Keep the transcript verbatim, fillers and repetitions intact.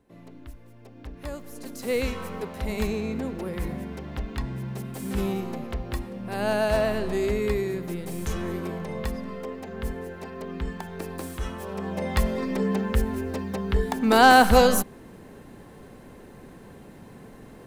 Helps to take the pain away. Me, I live in dreams. My husband